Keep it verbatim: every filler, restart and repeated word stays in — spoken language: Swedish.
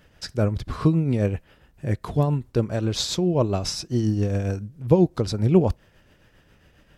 där de typ sjunger eh, Quantum eller Solas i eh, vocalsen i låt.